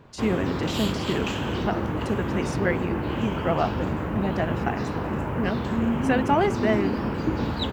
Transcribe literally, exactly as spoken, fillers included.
Too, in addition to, well, to the place where you you grow up and and identify as living, you know? So it's always been